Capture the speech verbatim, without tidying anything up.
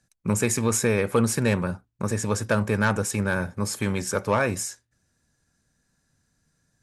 Não sei se você foi no cinema. Não sei se você tá antenado assim na, nos filmes atuais.